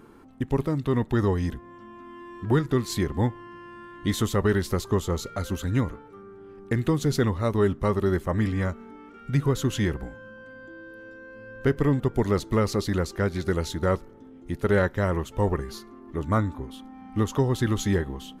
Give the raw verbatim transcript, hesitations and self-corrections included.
y por tanto no puedo ir. Vuelto el siervo, hizo saber estas cosas a su señor. Entonces, enojado el padre de familia, dijo a su siervo: «Ve pronto por las plazas y las calles de la ciudad, y trae acá a los pobres, los mancos, los cojos y los ciegos».